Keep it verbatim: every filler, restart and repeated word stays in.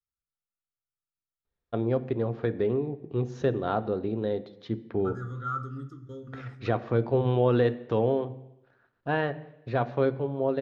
A minha opinião foi bem encenado ali, né? De O tipo, advogado muito bom, né? já Foi foi com um moletom. É, já foi com um